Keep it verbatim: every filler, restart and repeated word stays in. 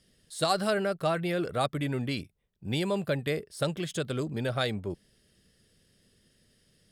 సాధారణ కార్నియల్ రాపిడి నుండి నియమం కంటే సంక్లిష్టతలు మినహాయింపు.